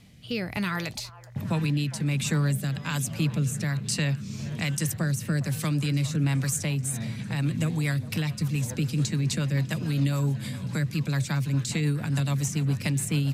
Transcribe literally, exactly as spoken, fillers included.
here in Ireland. What we need to make sure is that as people start to uh, disperse further from the initial member states, um, that we are collectively speaking to each other, that we know where people are travelling to, and that obviously we can see